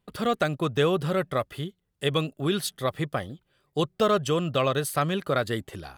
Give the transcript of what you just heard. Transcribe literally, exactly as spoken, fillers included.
ଥର ତାଙ୍କୁ ଦେଓଧର ଟ୍ରଫି ଏବଂ ୱିଲ୍ସ ଟ୍ରଫି ପାଇଁ ଉତ୍ତର ଜୋନ୍ ଦଳରେ ସାମିଲ କରାଯାଇଥିଲା ।